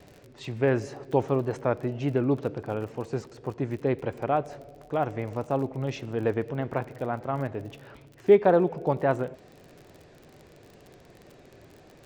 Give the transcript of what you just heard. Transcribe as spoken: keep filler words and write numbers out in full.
și vezi tot felul de strategii de luptă pe care le folosesc sportivii tăi preferați, clar, vei învăța lucruri noi și le vei pune în practică la antrenamente. Deci fiecare lucru contează.